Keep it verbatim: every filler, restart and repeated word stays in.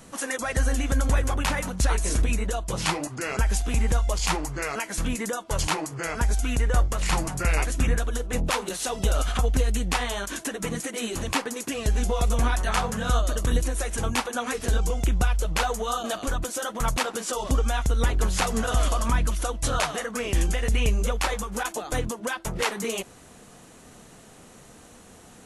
And they writers and leaving them waiting while we paper chasing. Speed it up or slow down. I can speed it up or slow down. I can speed it up or slow down. I can speed it up or slow down. I can speed it up a little bit for you, show ya how a player get down to the business it is. Then pippin' these pins, these boys gon' have to hold up. Put the village sensation, I'm nipping, no hate till the boom get about to blow up. Now put up and set up when I put up and show up. Put them after like I'm so up. On the mic I'm so tough. Better in, better than your favorite rapper, favorite rapper better than.